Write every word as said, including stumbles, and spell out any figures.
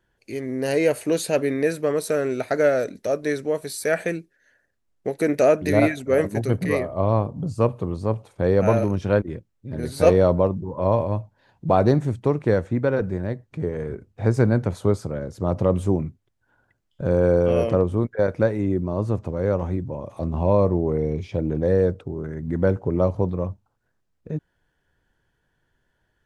ان هي فلوسها بالنسبة مثلا لحاجة تقضي اسبوع في الساحل ممكن تقضي فيه لا اسبوعين آه، في ممكن تبقى تركيا. اه بالظبط بالظبط، فهي برضو آه مش غالية يعني، بالظبط. فهي برضو اه اه وبعدين في في تركيا في بلد هناك آه، تحس ان انت في سويسرا، يعني اسمها طرابزون. آه اه طرابزون دي هتلاقي مناظر طبيعية رهيبة، انهار وشلالات وجبال كلها خضرة.